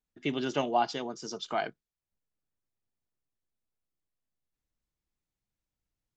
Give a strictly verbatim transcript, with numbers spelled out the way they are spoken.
People just don't watch it once they subscribe.